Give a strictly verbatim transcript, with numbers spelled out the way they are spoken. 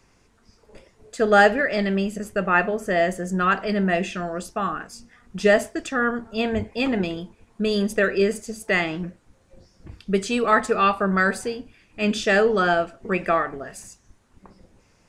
To love your enemies, as the Bible says, is not an emotional response. Just the term enemy means there is disdain. But you are to offer mercy and show love regardless.